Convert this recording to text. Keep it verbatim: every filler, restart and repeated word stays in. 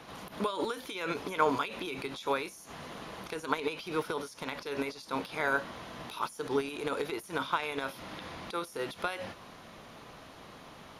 well, lithium, you know, might be a good choice because it might make people feel disconnected and they just don't care, possibly, you know, if it's in a high enough dosage. But